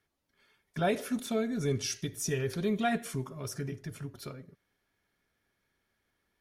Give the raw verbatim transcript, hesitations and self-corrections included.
Gleitflugzeuge sind speziell für den Gleitflug ausgelegte Flugzeuge.